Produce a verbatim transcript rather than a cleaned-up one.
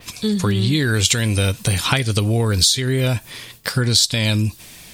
mm-hmm. for years during the, the height of the war in Syria, Kurdistan,